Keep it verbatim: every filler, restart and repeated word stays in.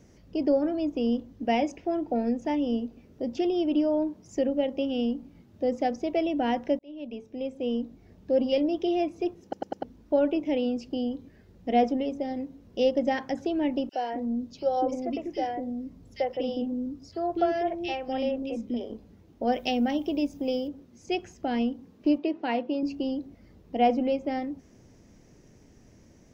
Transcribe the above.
कि दोनों में से बेस्ट फ़ोन कौन सा है। तो चलिए वीडियो शुरू करते हैं। तो सबसे पहले बात करते हैं डिस्प्ले से। तो रियलमी की है सिक्स फोर्टी थ्री इंच की, रेजोल्यूशन एक हज़ार अस्सी मल्टीपल चौबीस pixel, screen super AMOLED display और एम आई की display six by fifty five inch की, रेजोल्यूशन